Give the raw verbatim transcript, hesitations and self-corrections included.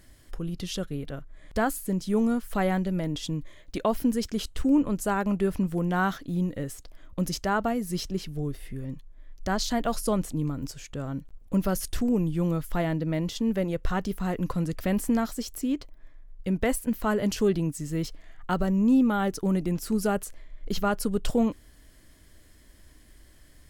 Politische Rede. Das sind junge, feiernde Menschen, die offensichtlich tun und sagen dürfen, wonach ihnen ist und sich dabei sichtlich wohlfühlen. Das scheint auch sonst niemanden zu stören. Und was tun junge, feiernde Menschen, wenn ihr Partyverhalten Konsequenzen nach sich zieht? Im besten Fall entschuldigen sie sich, aber niemals ohne den Zusatz, ich war zu betrunken.